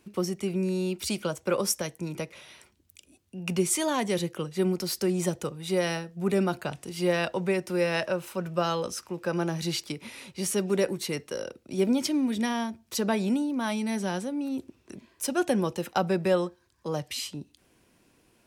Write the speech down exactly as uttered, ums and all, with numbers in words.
pozitivní příklad pro ostatní, tak kdy si Láďa řekl, že mu to stojí za to, že bude makat, že obětuje fotbal s klukama na hřišti, že se bude učit? Je v něčem možná třeba jiný, má jiné zázemí? Co byl ten motiv, aby byl lepší?